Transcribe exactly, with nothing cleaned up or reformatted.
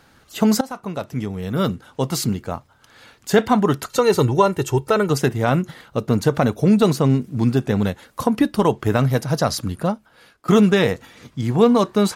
형사사건 같은 경우에는 어떻습니까? 재판부를 특정해서 누구한테 줬다는 것에 대한 어떤 재판의 공정성 문제 때문에 컴퓨터로 배당하지 않습니까? 그런데 이번 어떤